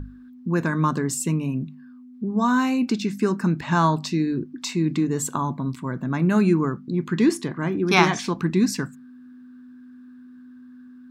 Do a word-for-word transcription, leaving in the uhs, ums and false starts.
with our mothers singing. Why did you feel compelled to to do this album for them? I know you were you produced it, right? You were yes. the actual producer.